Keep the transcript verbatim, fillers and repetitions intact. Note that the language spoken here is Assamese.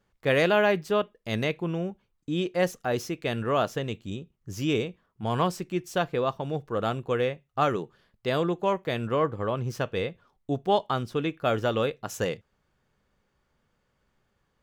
কেৰেলা ৰাজ্যত এনে কোনো ইএচআইচি কেন্দ্ৰ আছে নেকি যিয়ে মনঃচিকিৎসা সেৱাসমূহ প্ৰদান কৰে আৰু তেওঁলোকৰ কেন্দ্ৰৰ ধৰণ হিচাপে উপ-আঞ্চলিক কাৰ্যালয় আছে?